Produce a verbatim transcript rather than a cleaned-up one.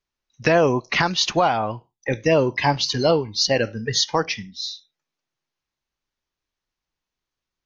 Thou cam'st well, if thou cam'st alone, said of the misfortunes.